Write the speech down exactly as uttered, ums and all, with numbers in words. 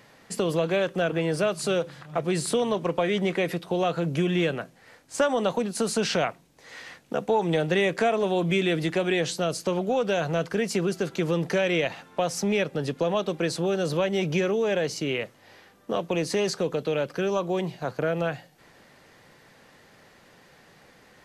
Возлагают на организацию оппозиционного проповедника Фетхуллаха Гюлена. Сам он находится в США. Напомню, Андрея Карлова убили в декабре две тысячи шестнадцатого года на открытии выставки в Анкаре. Посмертно дипломату присвоено звание Героя России. Ну а полицейского, который открыл огонь, охрана